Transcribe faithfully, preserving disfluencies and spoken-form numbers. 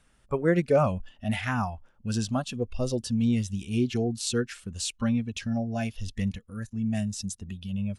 But where to go and how was as much of a puzzle to me as the age-old search for the spring of eternal life has been to earthly men since the beginning of